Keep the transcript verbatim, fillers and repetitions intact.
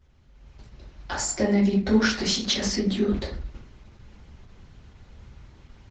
Останови то, что сейчас идет.